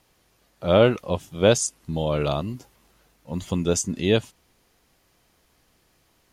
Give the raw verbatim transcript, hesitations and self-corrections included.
Earl of Westmorland und von dessen Ehefrau